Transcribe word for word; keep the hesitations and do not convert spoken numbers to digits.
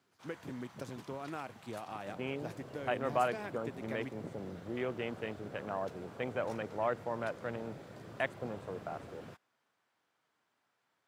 Metrin mittaisen tuo anarkia ja lähti töihin. Titan Robotics is going to be making some real game-changing technology, things that will make large format printing exponentially faster.